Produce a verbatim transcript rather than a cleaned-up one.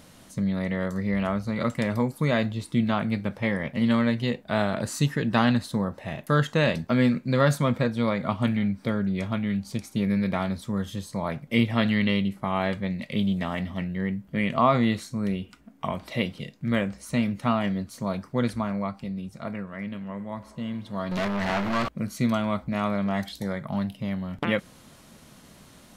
simulator over here, and I was like, okay, hopefully I just do not get the parrot. And you know what I get? Uh, a secret dinosaur pet. First egg. I mean, the rest of my pets are like one hundred thirty, one hundred sixty, and then the dinosaur is just like eight hundred eighty-five and eighty-nine hundred. I mean, obviously, I'll take it. But at the same time, it's like, what is my luck in these other random Roblox games where I never have luck? Let's see my luck now that I'm actually like on camera. Yep.